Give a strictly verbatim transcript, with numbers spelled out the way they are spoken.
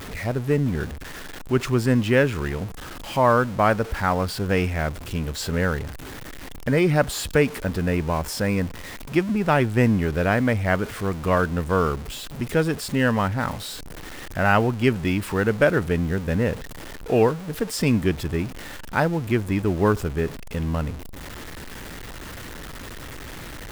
had a vineyard, which was in Jezreel, hard by the palace of Ahab king of Samaria. And Ahab spake unto Naboth, saying, Give me thy vineyard, that I may have it for a garden of herbs, because it's near my house. And I will give thee for it a better vineyard than it. Or, if it seem good to thee, I will give thee the worth of it in money.